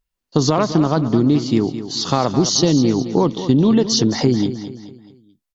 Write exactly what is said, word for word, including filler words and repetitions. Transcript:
Teẓra tenɣa ddunit-iw, tesxerb ussan-iw, ur d-tennul ad tsemmeḥ-iyi.